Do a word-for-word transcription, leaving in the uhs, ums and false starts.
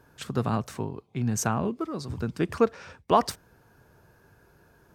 von der Welt von ihnen selber, also von den Entwicklern. Plattformen